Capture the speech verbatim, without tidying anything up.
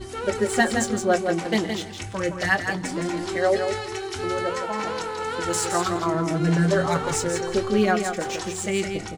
but the sentence was left unfinished, for in that instant Harold would apply to the strong arm of another officer quickly outstretched to save him.